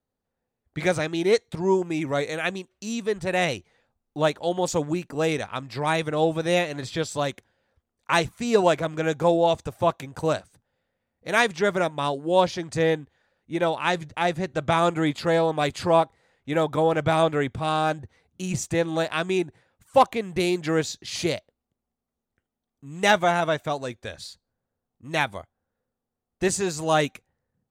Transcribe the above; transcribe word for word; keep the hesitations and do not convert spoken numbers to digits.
Because, I mean, it threw me right. And, I mean, even today, like almost a week later, I'm driving over there, and it's just like, I feel like I'm going to go off the fucking cliff. And I've driven up Mount Washington. You know, I've I've hit the Boundary Trail in my truck, you know, going to Boundary Pond, East Inlet. I mean, fucking dangerous shit. Never have I felt like this. Never. This is like,